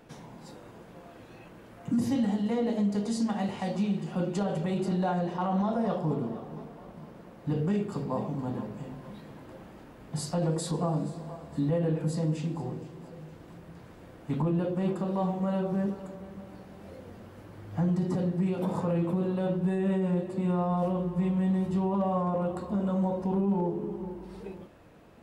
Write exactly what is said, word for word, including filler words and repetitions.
مثل هالليلة أنت تسمع الحجيج حجاج بيت الله الحرام ماذا يقولون؟ لبيك اللهم لبيك. أسألك سؤال، الليلة الحسين شو يقول؟ يقول لبيك اللهم لبيك. عند تلبية أخرى يقول لبيك يا ربي من جوارك أنا مطرود.